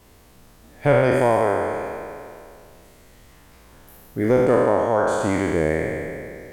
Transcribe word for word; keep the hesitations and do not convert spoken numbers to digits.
Heavenly Father, we lift up our hearts to you today.